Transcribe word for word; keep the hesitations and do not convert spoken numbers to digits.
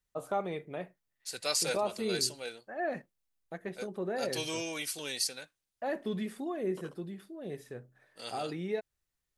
basicamente, né? Você tá certo, Então, Matheus, é isso assim, mesmo. é, a questão toda É é essa. tudo influência, né? É tudo influência, tudo influência. Aham. Ali.